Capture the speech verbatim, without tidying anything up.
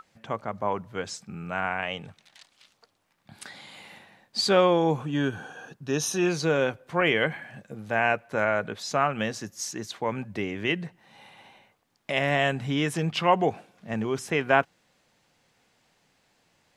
talk about verse nine. So you, this is a prayer that uh, the psalmist, it's it's from David, and he is in trouble, and he will say that